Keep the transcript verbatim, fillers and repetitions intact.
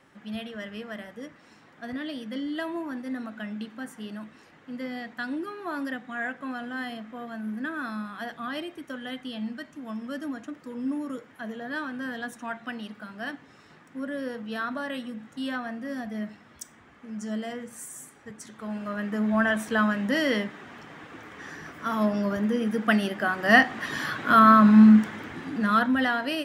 பின்னாடி வரவே வராது. அதனால் இதெல்லாமும் வந்து நம்ம கண்டிப்பாக செய்யணும். இந்த தங்கம் வாங்குகிற பழக்கமெல்லாம் எப்போ வந்ததுன்னா அது ஆயிரத்தி தொள்ளாயிரத்தி எண்பத்தி ஒன்பது மற்றும் தொண்ணூறு அதில் தான் வந்து அதெல்லாம் ஸ்டார்ட் பண்ணியிருக்காங்க. ஒரு வியாபார யுக்தியாக வந்து அது ஜுவல்லர்ஸ் வச்சுருக்கவங்க வந்து ஓனர்ஸ்லாம் வந்து அவங்க வந்து இது பண்ணியிருக்காங்க. நார்மலாகவே